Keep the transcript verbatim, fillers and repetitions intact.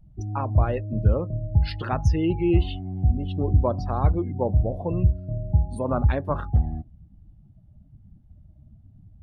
Mitarbeitende strategisch nicht nur über Tage, über Wochen, sondern einfach